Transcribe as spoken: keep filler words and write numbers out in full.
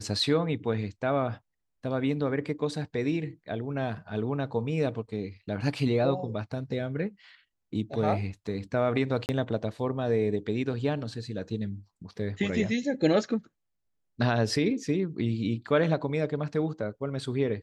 conversación y pues estaba, estaba viendo a ver qué cosas pedir, alguna, alguna comida, porque la verdad que he llegado con Oh, bastante hambre y pues ajá. este, estaba abriendo aquí en la plataforma de, de pedidos ya, no sé si la tienen ustedes Sí, por sí, allá. sí, la conozco. Ah, sí, sí. ¿Y, y cuál es la comida que más te gusta? ¿Cuál me sugiere?